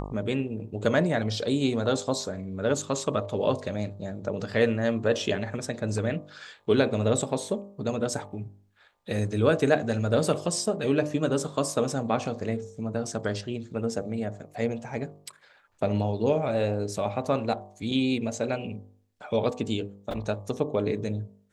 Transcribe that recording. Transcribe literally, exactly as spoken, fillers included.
ما بين، وكمان يعني مش اي مدارس خاصه، يعني مدارس خاصه بقت طبقات كمان. يعني انت متخيل انها ما بقتش، يعني احنا مثلا كان زمان يقول لك ده مدرسه خاصه وده مدرسه حكومه. آه، دلوقتي لا، ده المدرسه الخاصه ده يقول لك في مدرسه خاصه مثلا ب عشرة آلاف، في مدرسه ب عشرين، في مدرسه ب مية. فاهم انت حاجه؟ فالموضوع آه، صراحه لا، في مثلا حوارات كتير. فانت تتفق ولا ايه الدنيا؟